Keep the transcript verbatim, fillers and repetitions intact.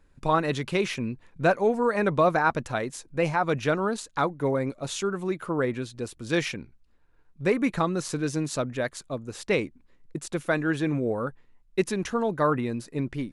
Upon education, that over and above appetites, they have a generous, outgoing, assertively courageous disposition. They become the citizen subjects of the state, its defenders in war, its internal guardians in peace.